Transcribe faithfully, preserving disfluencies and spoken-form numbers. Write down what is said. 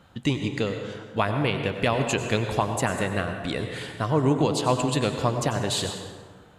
定一个完美的标准跟框架在那边，然后如果超出这个框架的时候，